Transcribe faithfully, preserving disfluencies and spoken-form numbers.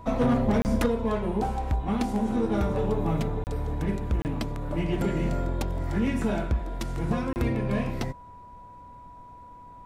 పరిస్థితుల పాటు మన సంస్కృత కళాశాలలో భాగం మీకు చెప్పేది అనిల్ సార్ ప్రధానంగా ఏంటంటే